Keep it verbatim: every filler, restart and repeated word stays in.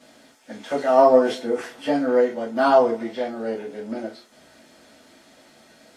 and took hours to generate what now would be generated in minutes.